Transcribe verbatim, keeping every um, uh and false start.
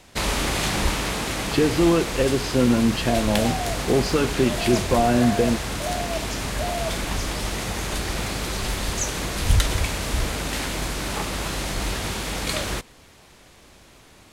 Jesuit Edison and Channel also featured Brian Benton.